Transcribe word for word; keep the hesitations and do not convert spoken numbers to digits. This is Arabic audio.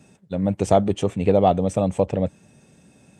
لما انت ساعات بتشوفني كده بعد مثلا فتره